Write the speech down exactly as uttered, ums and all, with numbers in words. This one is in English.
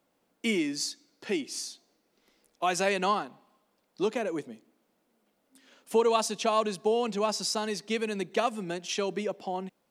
is peace. Isaiah nine. Look at it with me. For to us a child is born, to us a son is given, and the government shall be upon